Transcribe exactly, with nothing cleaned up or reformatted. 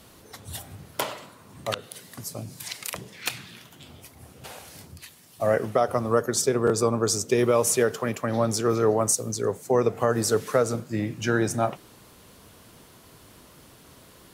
All right, that's fine. All right, we're back on the record. State of Arizona versus Daybell, C R twenty twenty-one dash zero zero one seven zero four. The parties are present. The jury is not